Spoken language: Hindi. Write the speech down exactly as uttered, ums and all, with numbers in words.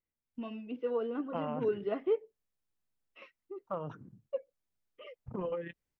मम्मी से बोलना मुझे हाँ भूल जाए। हाँ वही।